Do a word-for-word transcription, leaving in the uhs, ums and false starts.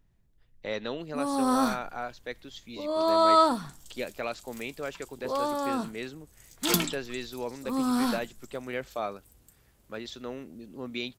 É, não em relação oh. a, a aspectos físicos, oh. né? Mas que, que elas comentam, eu acho que acontece oh. nas empresas mesmo, que muitas vezes o homem não dá credibilidade porque a mulher fala. Mas isso não, no ambiente